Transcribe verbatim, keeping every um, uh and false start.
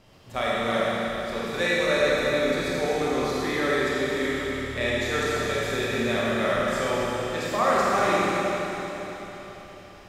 Tight, right. So today what I'd like to do is just go over those three areas with you and share some tips in that regard. So as far as tying